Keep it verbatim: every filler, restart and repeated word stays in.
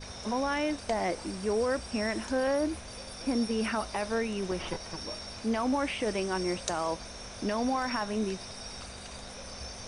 Normalize that your parenthood can be however you wish it to look. No more shoulding on yourself. No more having these